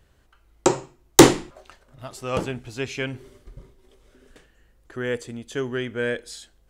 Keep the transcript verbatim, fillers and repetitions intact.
And that's those in position, creating your two rebates